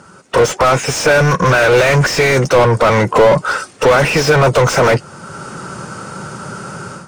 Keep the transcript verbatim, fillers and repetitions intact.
Προσπάθησε να ελέγξει τον πανικό που άρχιζε να τον ξανακύλευε.